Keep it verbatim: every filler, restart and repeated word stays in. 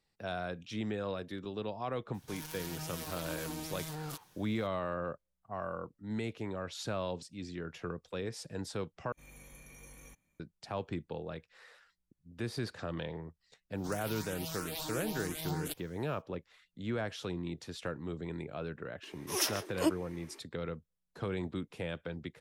uh, Gmail, I do the little autocomplete thing sometimes. Like we are are making ourselves easier to replace. And so part to tell people like this is coming, and rather than sort of surrendering to it or giving up, like you actually need to start moving in the other direction. It's not that everyone needs to go to coding boot camp and become